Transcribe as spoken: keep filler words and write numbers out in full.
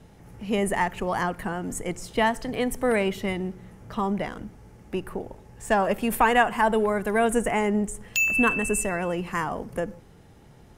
his actual outcomes. It's just an inspiration. Calm down. Be cool. So if you find out how the War of the Roses ends, it's not necessarily how the